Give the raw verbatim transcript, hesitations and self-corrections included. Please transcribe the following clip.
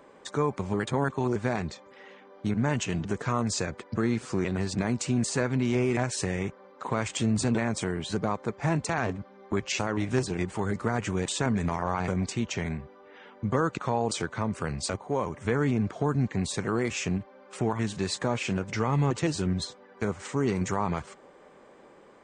Scope of a rhetorical event. He mentioned the concept briefly in his nineteen seventy-eight essay, Questions and Answers about the Pentad, which I revisited for a graduate seminar I am teaching. Burke called circumference a quote very important consideration for his discussion of dramatisms, of freeing drama.